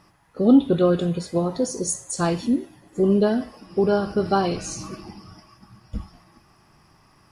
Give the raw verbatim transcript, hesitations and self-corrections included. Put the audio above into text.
Grundbedeutung des Wortes ist Zeichen, Wunder oder Beweis.